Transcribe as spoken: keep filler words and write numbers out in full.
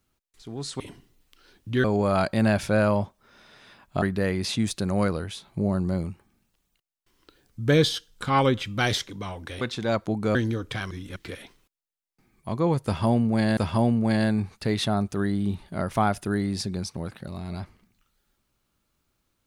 So we'll swing. So, uh, N F L uh, every day is Houston Oilers, Warren Moon. Best college basketball game. Switch it up. We'll go. During your time of the okay. I'll go with the home win. The home win, Tayshaun three or five threes against North Carolina.